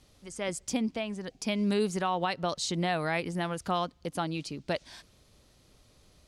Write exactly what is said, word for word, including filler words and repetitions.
It says ten things, ten moves that all white belts should know, right? Isn't that what it's called? It's on YouTube. But